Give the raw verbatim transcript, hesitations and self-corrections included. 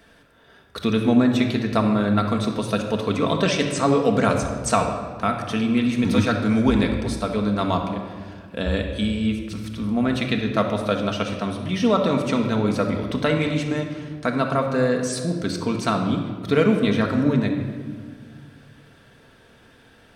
który w momencie, kiedy tam na końcu postać podchodziła, on też się cały obracał, cały, tak? Czyli mieliśmy coś jakby młynek postawiony na mapie. I w, w, w momencie, kiedy ta postać nasza się tam zbliżyła, to ją wciągnęło i zabiło. Tutaj mieliśmy tak naprawdę słupy z kolcami, które również jak młynek